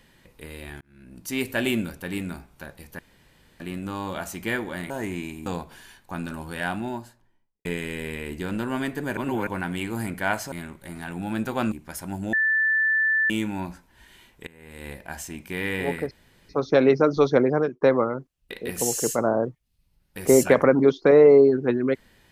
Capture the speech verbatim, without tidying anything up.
Eh, sí, está lindo, está lindo, está, está lindo. Así que, bueno, y cuando nos veamos, eh, yo normalmente me reúno con amigos en casa, en, en algún momento cuando pasamos muy... Eh, así que... Como que socializan, socializan el tema, ¿eh? Es, como que para ver, ¿qué, ¿qué aprendió usted? Enséñeme